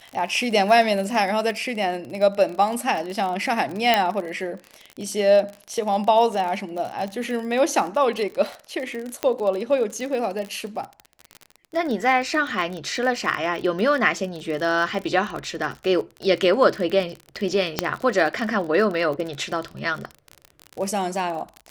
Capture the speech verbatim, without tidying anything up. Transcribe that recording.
哎呀，吃一点外面的菜，然后再吃一点那个本帮菜，就像上海面啊，或者是一些蟹黄包子啊什么的，哎，就是没有想到这个，确实错过了，以后有机会的话再吃吧。那你在上海你吃了啥呀？有没有哪些你觉得还比较好吃的？给也给我推荐推荐一下，或者看看我有没有跟你吃到同样的。我想一下哟，